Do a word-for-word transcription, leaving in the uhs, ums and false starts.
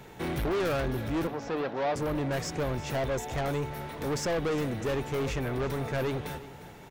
We are in the beautiful city of Roswell, New Mexico in Chavez County, and we're celebrating the dedication and ribbon cutting